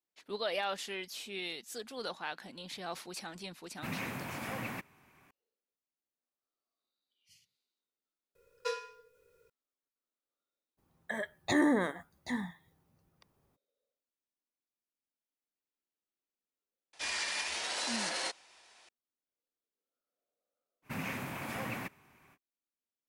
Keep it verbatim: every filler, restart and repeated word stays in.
如果要是去自助的话，肯定是要扶墙进扶墙出的。